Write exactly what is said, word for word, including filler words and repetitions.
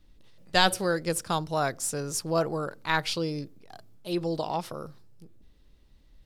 That's where it gets complex, is what we're actually able to offer.